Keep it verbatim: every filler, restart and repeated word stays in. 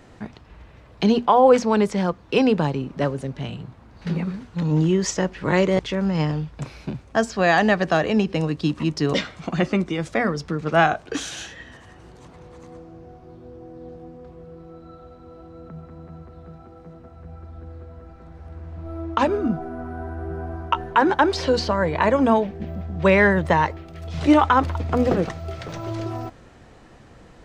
And he always wanted to help anybody that was in pain. Yeah. And you stepped right at your man. I swear, I never thought anything would keep you two. I think the affair was proof of that. I'm... I'm, I'm so sorry. I don't know where that... You know, I'm, I'm gonna...